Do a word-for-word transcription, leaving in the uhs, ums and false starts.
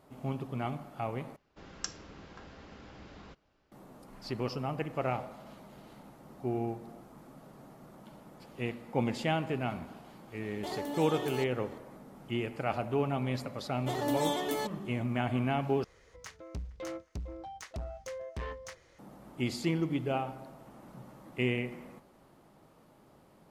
junto com ang awe. Se você não tem para o comerciante não, o setor hoteleiro e o trabalhador não está passando por mal, imaginamos e sem dúvida é